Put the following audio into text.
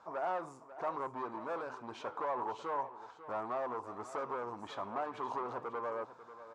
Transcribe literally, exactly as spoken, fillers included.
ואז קם רבי אלימלך, נשקו על ראשו, ואמר לו, זה בסדר, משמיים שלחו לך את הדבר הזה.